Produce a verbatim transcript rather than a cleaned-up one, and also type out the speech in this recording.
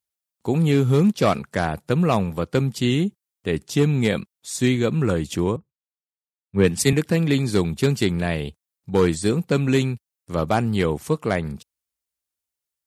cũng như hướng chọn cả tấm lòng và tâm trí để chiêm nghiệm, suy gẫm lời Chúa. Nguyện xin Đức Thánh Linh dùng chương trình này bồi dưỡng tâm linh và ban nhiều phước lành